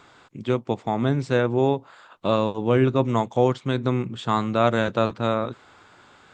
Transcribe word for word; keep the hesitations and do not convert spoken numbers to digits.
जो परफॉर्मेंस है वो वर्ल्ड कप नॉकआउट्स में एकदम शानदार रहता था।